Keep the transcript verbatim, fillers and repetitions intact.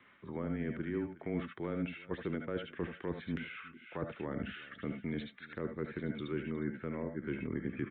do ano, em abril, com os planos orçamentais para os próximos quatro anos. Portanto, neste caso vai ser entre dois mil e dezanove e dois mil e vinte e dois.